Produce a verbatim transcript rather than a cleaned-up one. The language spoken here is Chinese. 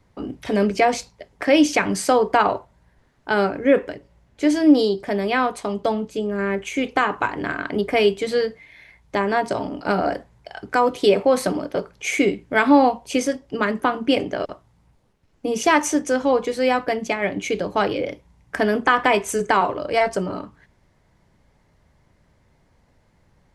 嗯，可能比较可以享受到呃日本，就是你可能要从东京啊去大阪啊，你可以就是打那种呃高铁或什么的去，然后其实蛮方便的。你下次之后就是要跟家人去的话，也可能大概知道了要怎么